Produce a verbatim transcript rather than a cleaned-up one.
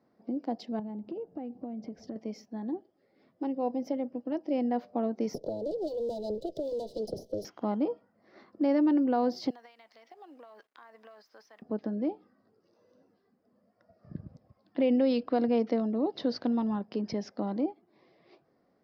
నేను ఖర్చు భాగానికి ఫైవ్ పాయింట్స్ ఎక్స్ట్రా తీస్తున్నాను. మనకి ఓపెన్ సైడ్ ఎప్పుడు కూడా త్రీ అండ్ హాఫ్ పొడవు తీసుకోవాలి, నడుము భాగానికి టూ అండ్ హాఫ్ ఇంచెస్ తీసుకోవాలి. లేదా మనం బ్లౌజ్ చిన్నదైనట్లయితే మన బ్లౌజ్ ఆది బ్లౌజ్తో సరిపోతుంది. రెండు ఈక్వల్గా అయితే ఉండవు, చూసుకొని మనం మార్కింగ్ చేసుకోవాలి.